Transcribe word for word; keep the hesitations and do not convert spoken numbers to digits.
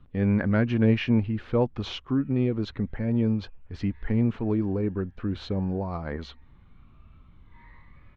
In imagination he felt the scrutiny of his companions as he painfully labored through some lies.